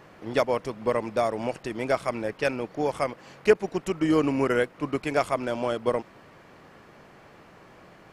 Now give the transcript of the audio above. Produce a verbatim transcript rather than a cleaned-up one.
njabootuk borom Daaru Muxti mi nga xam ne kenn koo xam képp ku tudd yoonu murid rek tudd ki nga xam ne mooy borom